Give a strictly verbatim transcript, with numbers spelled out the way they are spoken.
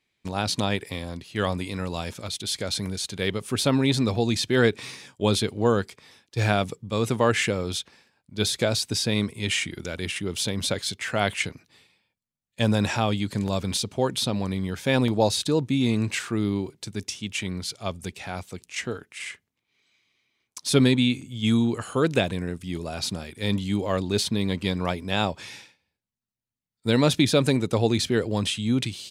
last night and here on The Inner Life, us discussing this today. But for some reason, the Holy Spirit was at work to have both of our shows discuss the same issue, that issue of same-sex attraction, and then how you can love and support someone in your family while still being true to the teachings of the Catholic Church. So maybe you heard that interview last night and you are listening again right now. There must be something that the Holy Spirit wants you to